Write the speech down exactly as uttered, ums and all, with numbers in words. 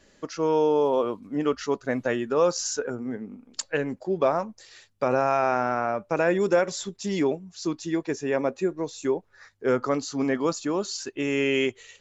mil ochocientos treinta y dos en Cuba para, para ayudar a su tío, su tío que se llama Tiburcio, eh, con sus negocios. Y